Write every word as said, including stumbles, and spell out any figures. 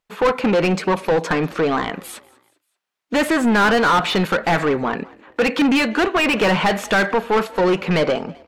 before committing to a full-time freelance. This is not an option for everyone, but it can be a good way to get a head start before fully committing.